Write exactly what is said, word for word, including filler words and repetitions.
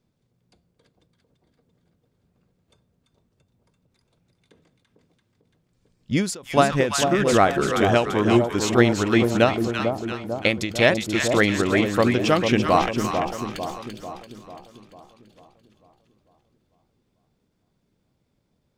Use a flathead screwdriver to help remove the strain relief nut and detach the strain relief from the junction box.